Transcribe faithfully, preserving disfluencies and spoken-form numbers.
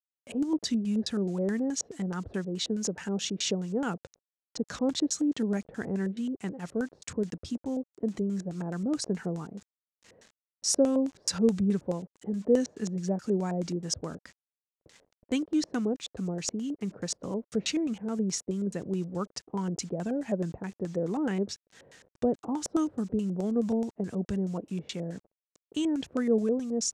able to use her awareness and observations of how she's showing up to consciously direct her energy and efforts toward the people and things that matter most in her life. So, so beautiful, and this is exactly why I do this work. Thank you so much to Marcy and Crystal for sharing how these things that we've worked on together have impacted their lives, but also for being vulnerable and open in what you share, and for your willingness